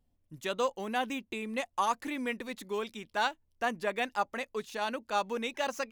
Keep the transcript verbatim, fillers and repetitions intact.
ਜਦੋਂ ਉਨ੍ਹਾਂ ਦੀ ਟੀਮ ਨੇ ਆਖ਼ਰੀ ਮਿੰਟ ਵਿੱਚ ਗੋਲ ਕੀਤਾ ਤਾਂ ਜਗਨ ਆਪਣੇ ਉਤਸ਼ਾਹ ਨੂੰ ਕਾਬੂ ਨਹੀਂ ਕਰ ਸਕਿਆ।